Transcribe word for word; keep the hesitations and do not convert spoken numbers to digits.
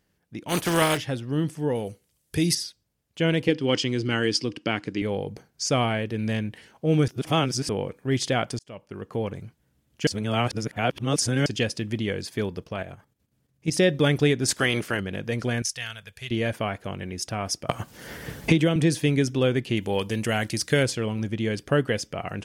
The entourage has room for all. Peace. Jonah kept watching as Marius looked back at the orb, sighed, and then, almost with fun as a thought, reached out to stop the recording. Just as a cab suggested videos filled the player. He stared blankly at the screen for a minute, then glanced down at the P D F icon in his taskbar. He drummed his fingers below the keyboard, then dragged his cursor along the video's progress bar until